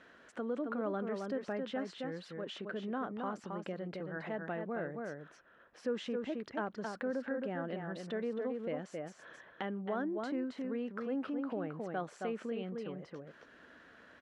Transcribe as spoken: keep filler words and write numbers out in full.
The little girl understood by gestures what she could not possibly get into her head by words. So she picked up the skirt of her gown in her sturdy little fists, and one, two, three clinking coins fell safely into it.